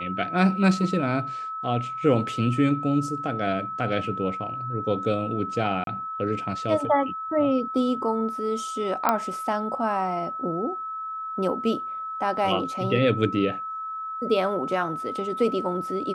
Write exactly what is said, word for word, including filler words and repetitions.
明白。那那新西兰啊，这种平均工资大概大概是多少呢？如果跟物价和日常消现在费比的话，最低工资是二十三块五纽币，大概哇，你乘以一点也不低。四点五这样子，这是最低工资，一